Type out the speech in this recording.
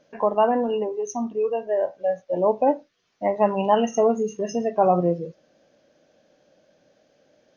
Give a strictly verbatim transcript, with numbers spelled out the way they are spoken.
recordaven el lleuger somriure de les de López en examinar les seves disfresses de calabreses.